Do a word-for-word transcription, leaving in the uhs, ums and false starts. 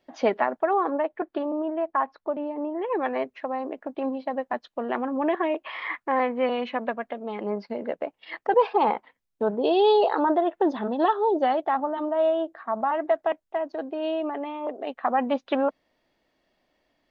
আছে, তারপরেও আমরা একটু টিম মিলে কাজ করিয়ে নিলে, মানে সবাই একটু টিম হিসাবে কাজ করলে আমার মনে হয় আহ, যে সব ব্যাপারটা ম্যানেজ হয়ে যাবে। তবে হ্যাঁ, যদি আমাদের একটু ঝামেলা হয়ে যায় তাহলে আমরা এই খাবার ব্যাপারটা যদি, মানে এই খাবার ডিস্ট্রিবিউট